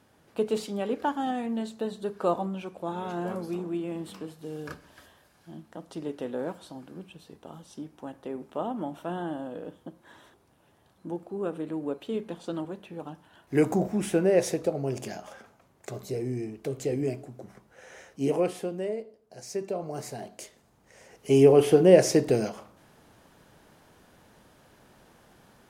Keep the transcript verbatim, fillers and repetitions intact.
Qui était signalé par un, une espèce de corne, je crois. Hein, oui, oui, une espèce de... Hein, quand il était l'heure, sans doute, je ne sais pas s'il pointait ou pas, mais enfin, euh, beaucoup à vélo ou à pied et personne en voiture. Hein. Le coucou sonnait à sept heures moins le quart, quand il y a eu, tant qu'il y a eu un coucou. Il ressonnait à sept heures moins cinq, et il ressonnait à sept heures.